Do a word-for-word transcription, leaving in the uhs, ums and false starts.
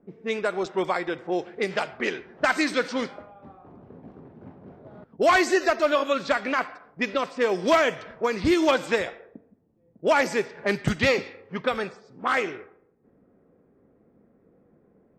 thing that was provided for in that bill. That is the truth. Why is it that Honorable Jagannath did not say a word when he was there? Why is it? And today, you come and smile.